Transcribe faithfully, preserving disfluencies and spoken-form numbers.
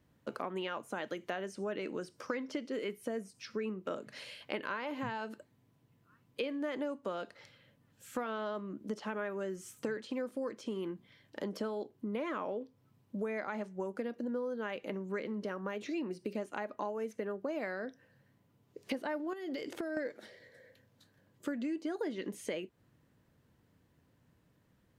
Book on the outside. Like, that is what it was printed. It says Dream Book. And I have in that notebook from the time I was thirteen or fourteen until now, where I have woken up in the middle of the night and written down my dreams, because I've always been aware, because I wanted it for for due diligence sake.